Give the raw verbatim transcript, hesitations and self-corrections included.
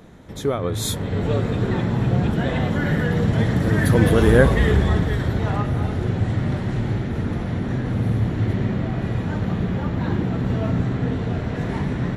Two hours. Tom's ready here.